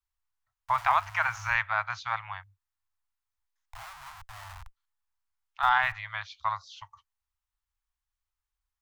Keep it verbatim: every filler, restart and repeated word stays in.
هو انت عملت كده ازاي بقى؟ ده سؤال مهم. آه عادي، ماشي خلاص، شكرا.